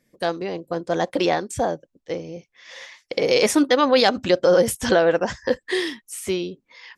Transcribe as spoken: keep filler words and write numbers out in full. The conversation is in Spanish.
En cambio, en cuanto a la crianza, eh, eh, es un tema muy amplio todo esto, la verdad. Sí.